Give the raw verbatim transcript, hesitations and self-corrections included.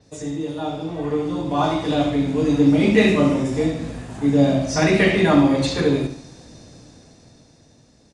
செய்து எல்லாருக்கும் ஒரு இதுவும் பாதிக்கலை அப்படிங்கும்போது இதை மெயின்டைன் பண்ணுறதுக்கு இதை சரி கட்டி நாம் வச்சுக்கிறது